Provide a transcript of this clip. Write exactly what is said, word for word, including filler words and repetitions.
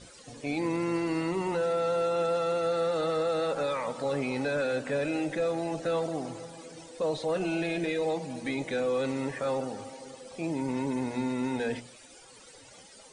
إنا أعطيناك الكوثر فصل لربك وانحر إن